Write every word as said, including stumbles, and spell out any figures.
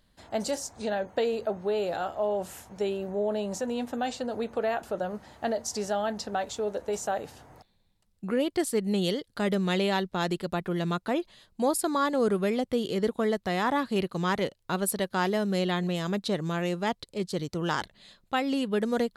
And just, you know, be aware of the warnings and the information that we put out for them, and it's designed to make sure that they're safe. Greater சிட்னியில் கடும் மழையால் பாதிக்கப்பட்டுள்ள மக்கள் மோசமான ஒரு வெள்ளத்தை எதிர்கொள்ள தயாராக இருக்குமாறு அவசர கால மேலாண்மை அமைச்சர் மரே வாட் எச்சரித்துள்ளார். பள்ளி விடுமுறை